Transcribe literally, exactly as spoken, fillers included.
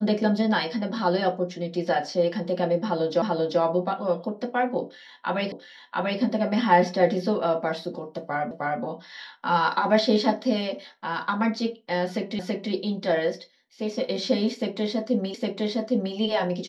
দেখলাম যে না এখানে ভালোই অপরচুনিটিস আছে। এখান থেকে আমি ভালো জ ভালো জবও পা ও করতে পারবো। আবার এ আবার এখান থেকে আমি হায়ার স্টাডিজ ও আ পারসু করতে পার পারবো। আ আবার সেই সাথে আ আমার যে আ সেক্টর সেক্টর ইন্টারেস্ট সেই সে সেই সেক্টরের সাথে মি সেক্টরের সাথে মিলিয়ে আমি কিছু